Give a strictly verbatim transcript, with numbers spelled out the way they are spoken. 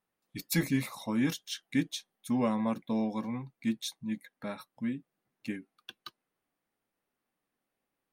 Эцэг эх хоёр ч гэж зөв амаар дуугарна гэж нэг байхгүй гэв.